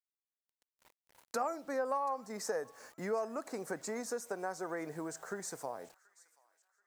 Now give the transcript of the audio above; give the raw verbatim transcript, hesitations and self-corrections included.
Don't be alarmed, he said. You are looking for Jesus the Nazarene who was crucified.